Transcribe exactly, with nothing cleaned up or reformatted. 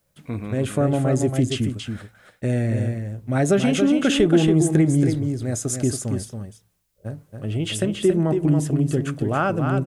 uhum, né, de forma, de mais, forma efetiva. mais efetiva. É, mas a mas gente a nunca gente chegou num extremismo, extremismo nessas, nessas questões. questões né? A gente a sempre gente teve uma polícia muito articulada, articulada